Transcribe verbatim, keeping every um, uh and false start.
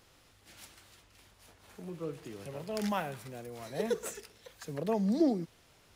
Fue muy productivo. Se portaron mal al final igual, ¿eh? Se portaron muy